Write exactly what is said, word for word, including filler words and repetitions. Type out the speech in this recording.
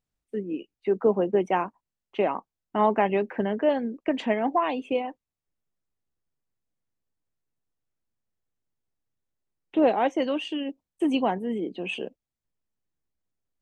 自己就各回各家这样，然后感觉可能更更成人化一些。对，而且都是自己管自己，就是